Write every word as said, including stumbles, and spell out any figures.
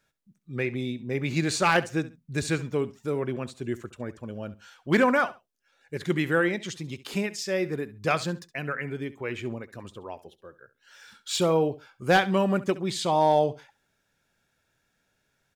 Maybe maybe he decides that this isn't the, the, what he wants to do for twenty twenty-one. We don't know. It's going to be very interesting. You can't say that it doesn't enter into the equation when it comes to Roethlisberger. So that moment that we saw